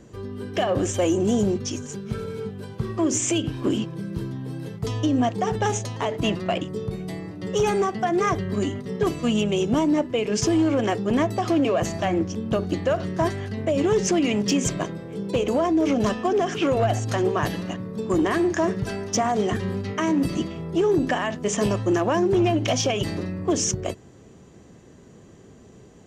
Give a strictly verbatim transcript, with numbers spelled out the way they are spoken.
kawsayninchis kusikuy imatapas atipay yanapanakuy tukuy imaymana Peru suyu runakunata huñuwasqanchik topitoqqa Peru suyunchispa peruano runakunaq ruwasqan marka kunanqa chala anti yunka artesanokunawanmi llank'ashayku kuskay